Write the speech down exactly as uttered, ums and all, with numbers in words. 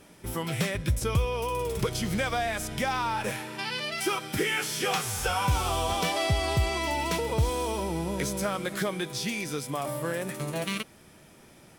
from head to toe, but you've never asked God to pierce your soul. It's time to come to Jesus, my friend.